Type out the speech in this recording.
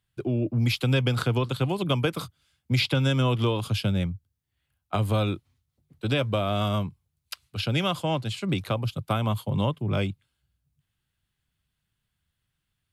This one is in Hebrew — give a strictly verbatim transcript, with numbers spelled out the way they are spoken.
הוא, הוא משתנה בין חברות לחברות, הוא גם בטח משתנה מאוד לאורך השנים. אבל, אתה יודע, בשנים האחרונות, אני חושב שבעיקר בשנתיים האחרונות, אולי